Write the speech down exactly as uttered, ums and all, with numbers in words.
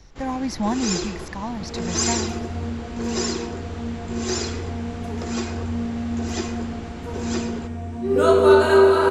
They're always wanting big scholars to recite. No,